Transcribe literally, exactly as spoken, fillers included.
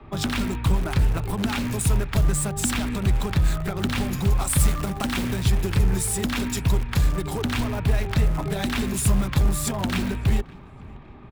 Moi j'ai fait le commun, la première intention n'est pas de satisfaire ton écoute. Vers le bongo acide, dans ta cour d'un jeu de rime lucide que tu écoutes. Les gros pas la vérité, en vérité nous sommes inconscients, nous le pire.